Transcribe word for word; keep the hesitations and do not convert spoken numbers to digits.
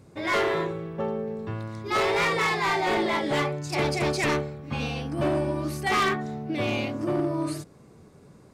La, la, la, la, la, la, la, la, cha, cha, cha. Me gusta, me gusta.